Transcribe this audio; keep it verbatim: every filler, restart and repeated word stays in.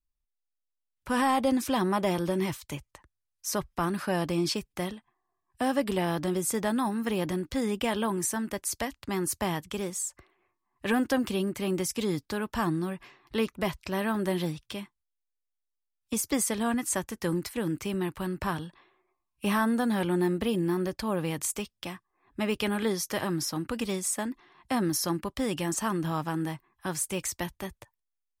På härden flammade elden häftigt. Soppan sköd i en kittel. Över glöden vid sidan om vred en piga långsamt ett spett med en spädgris. Runt omkring trängdes grytor och pannor, likt bettlare om den rike. I spiselhörnet satt ett ungt fruntimmer på en pall. I handen höll hon en brinnande torvedsticka, med vilken hon lyste ömsom på grisen, ömsom på pigans handhavande av stekspettet.